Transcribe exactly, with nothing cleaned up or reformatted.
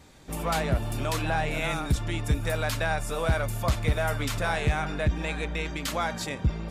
Fire, no lie in the streets until I die, so how the fuck it I retire? I'm that nigga they be watching.